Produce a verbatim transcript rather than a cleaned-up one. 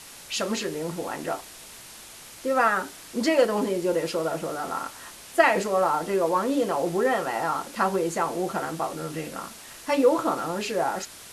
什么是领土完整，对吧？你这个东西就得说道说道了。再说了，这个王毅呢，我不认为啊他会向乌克兰保证这个，他有可能是